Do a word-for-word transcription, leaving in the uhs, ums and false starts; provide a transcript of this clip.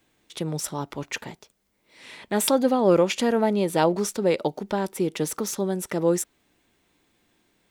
ešte musela počkať. Nasledovalo rozčarovanie z augustovej okupácie Československa vojsk